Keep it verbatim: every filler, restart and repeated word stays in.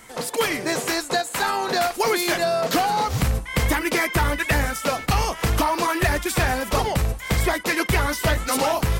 Squeeze. This is the sound of what freedom. Come, time to get on the dance floor. Oh, come on, let yourself go. Strike till you can't strike no more.